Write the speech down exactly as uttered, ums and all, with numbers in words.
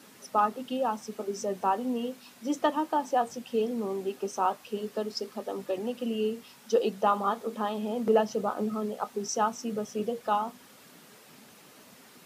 इस पार्टी के आसिफ अली जरदारी ने जिस तरह का सियासी खेल नून लीग के साथ खेल कर उसे ख़त्म करने के लिए जो इक़दामात उठाए हैं, बिलाशुबा उन्होंने अपनी सियासी बसीरत का